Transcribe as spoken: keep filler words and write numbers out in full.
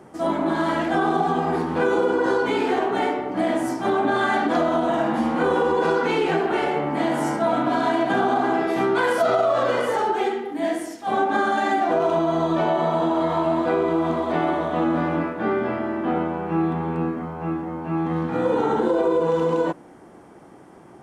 For my Lord, who will be a witness? For my Lord, who will be a witness? For my Lord, my soul is a witness for my Lord.